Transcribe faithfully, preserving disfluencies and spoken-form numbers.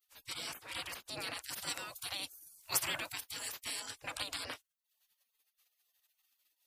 který je spojený do stíněné s postavou, který ustrojil do postele styl Dobrý den.